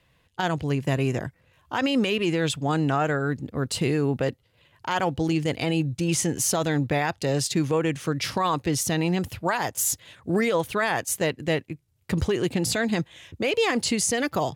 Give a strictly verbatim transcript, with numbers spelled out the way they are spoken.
I don't believe that either. I mean, maybe there's one nut or, or two, but I don't believe that any decent Southern Baptist who voted for Trump is sending him threats, real threats that, that completely concern him. Maybe I'm too cynical.